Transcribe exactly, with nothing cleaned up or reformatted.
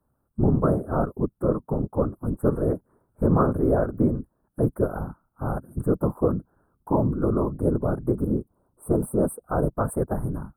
ᱢᱩᱢᱵᱟᱭ ᱟᱨ ᱩᱛᱛᱚᱨ ᱠᱳᱝᱠᱚᱱ ᱚᱧᱪᱚᱞ ᱨᱮ ᱦᱮᱢᱟᱞ ᱨᱮᱭᱟᱲ ᱫᱤᱱ ᱟᱹᱭᱠᱟᱹᱜᱼᱟ ᱟᱨ ᱡᱚᱛᱚ ᱠᱷᱚᱱ ᱠᱚᱢ ᱞᱚᱞᱚ ᱜᱮᱞᱵᱟᱨ ᱰᱤᱜᱽᱨᱤ ᱥᱮᱞᱥᱤᱭᱟᱥ ᱟᱲᱮᱯᱟᱥᱮ ᱛᱟᱦᱮᱱᱟ।